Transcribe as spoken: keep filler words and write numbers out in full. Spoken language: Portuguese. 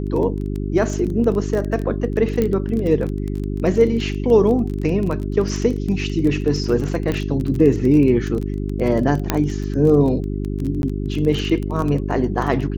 gostou, e a segunda você até pode ter preferido a primeira. Mas ele explorou um tema que eu sei que instiga as pessoas, essa questão do desejo, é, da traição, de mexer com a mentalidade, o que